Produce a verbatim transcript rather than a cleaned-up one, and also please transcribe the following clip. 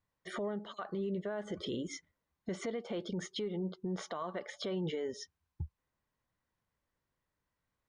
foreign partner universities, facilitating student and staff exchanges.